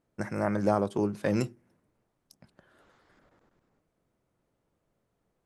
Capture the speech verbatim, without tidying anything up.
ان احنا نعمل ده على طول، فاهمني؟